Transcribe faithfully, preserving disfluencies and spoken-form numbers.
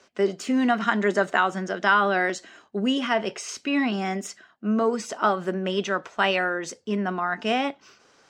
the tune of hundreds of thousands of dollars, we have experienced most of the major players in the market